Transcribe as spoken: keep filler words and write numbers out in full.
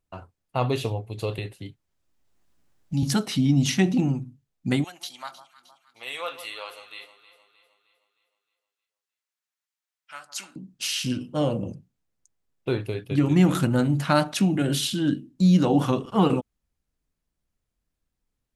啊，他为什么不坐电梯？你这题你确定没问题吗？没问题哦，兄弟。他住十二楼，对对对有没有对对，可能他住的是一楼和二楼？